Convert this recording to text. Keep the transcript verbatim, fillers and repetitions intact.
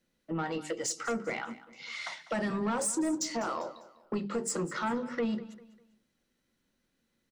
money for this program. But unless and until we put some concrete